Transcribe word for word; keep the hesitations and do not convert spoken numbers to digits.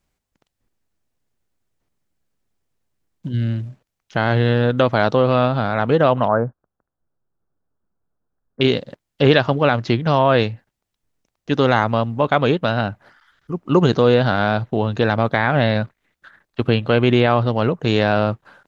Ừ. Chả đâu phải là tôi ờ, hả làm biết đâu ông nội. Ý, ý là không có làm chính thôi, chứ tôi làm ờ, báo cáo một ít mà. Lúc lúc thì tôi hả phụ huynh kia làm báo cáo này, chụp hình quay video, xong rồi lúc thì ờ,